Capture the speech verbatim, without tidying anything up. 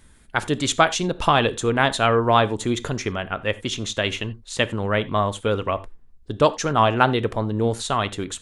After dispatching the pilot to announce our arrival to his countrymen at their fishing station, seven or eight miles further up, the doctor and I landed upon the north side to explore.